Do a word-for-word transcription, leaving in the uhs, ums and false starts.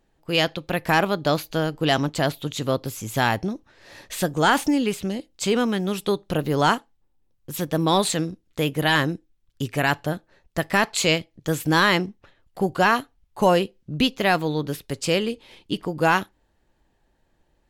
която прекарва доста голяма част от живота си заедно, съгласни ли сме, че имаме нужда от правила, за да можем да играем играта, така че да знаем кога кой би трябвало да спечели и кога